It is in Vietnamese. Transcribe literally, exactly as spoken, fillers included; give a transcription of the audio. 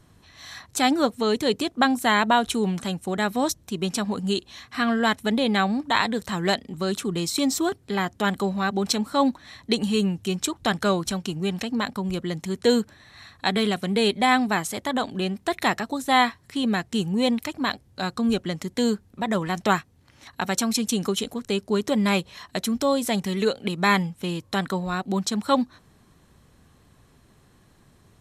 Trái ngược với thời tiết băng giá bao trùm thành phố Davos thì bên trong hội nghị, hàng loạt vấn đề nóng đã được thảo luận với chủ đề xuyên suốt là toàn cầu hóa bốn chấm không, định hình kiến trúc toàn cầu trong kỷ nguyên cách mạng công nghiệp lần thứ tư. À, đây là vấn đề đang và sẽ tác động đến tất cả các quốc gia khi mà kỷ nguyên cách mạng à, công nghiệp lần thứ tư bắt đầu lan tỏa. À, và trong chương trình Câu chuyện quốc tế cuối tuần này, à, chúng tôi dành thời lượng để bàn về toàn cầu hóa bốn chấm không.